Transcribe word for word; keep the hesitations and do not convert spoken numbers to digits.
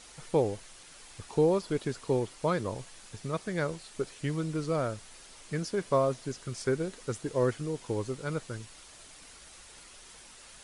four. The cause which is called final is nothing else but human desire, insofar as it is considered as the original cause of anything.